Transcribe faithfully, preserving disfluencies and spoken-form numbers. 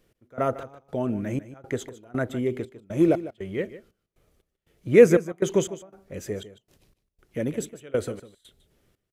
کرا تھا، کون نہیں تھا، کس کو لانا چاہیے کس کو نہیں لانا چاہیے، یہ ذمہ کس کو سونپا؟ ایس اے ایس یعنی کہ اسپیشل ایئر سروس۔